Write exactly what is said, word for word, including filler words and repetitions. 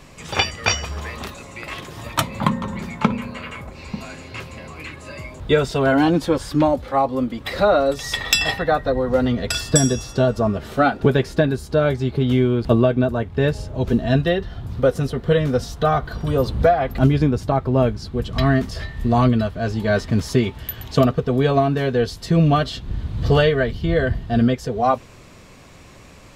Yo, so I ran into a small problem because I forgot that we're running extended studs on the front. With extended studs, you could use a lug nut like this, open-ended. But since we're putting the stock wheels back, I'm using the stock lugs, which aren't long enough, as you guys can see. So when I put the wheel on there, there's too much play right here, and it makes it wobble.